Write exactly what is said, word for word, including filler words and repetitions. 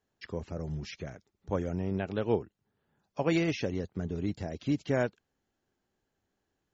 دانشگاه فراموش کرد. پایان نقل قول. آقای شریعتمداری تأکید کرد